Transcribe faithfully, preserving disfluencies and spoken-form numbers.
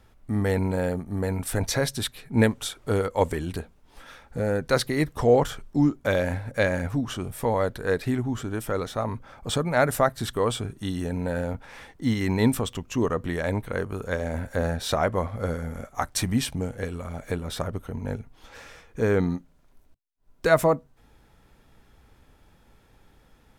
men, øh, men fantastisk nemt øh, at vælte. Øh, der skal et kort ud af, af huset, for at, at hele huset det falder sammen. Og sådan er det faktisk også i en, øh, i en infrastruktur, der bliver angrebet af, af cyberaktivisme øh, eller, eller cyberkriminelle. Øh, derfor